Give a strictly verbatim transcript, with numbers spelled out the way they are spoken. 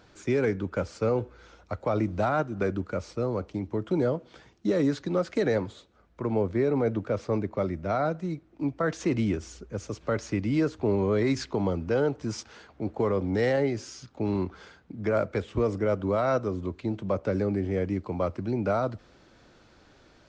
ser a educação, a qualidade da educação aqui em Portunhol, e é isso que nós queremos, promover uma educação de qualidade em parcerias. Essas parcerias com ex-comandantes, com coronéis, com gra- pessoas graduadas do quinto Batalhão de Engenharia e Combate Blindado.